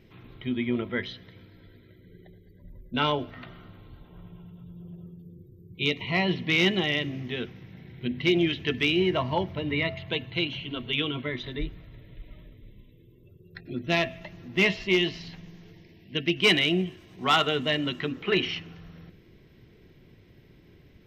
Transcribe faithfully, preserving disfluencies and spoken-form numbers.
to the university. Now, it has been and uh, continues to be the hope and the expectation of the university that this is the beginning rather than the completion